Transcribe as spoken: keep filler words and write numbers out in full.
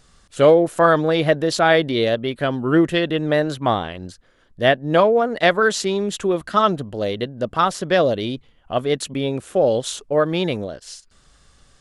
So firmly had this idea become rooted in men's minds that no one ever seems to have contemplated the possibility of its being false or meaningless.